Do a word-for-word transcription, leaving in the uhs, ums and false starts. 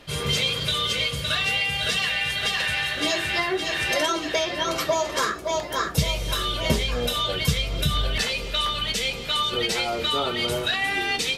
Rompe boca, boca. So now it's done, man.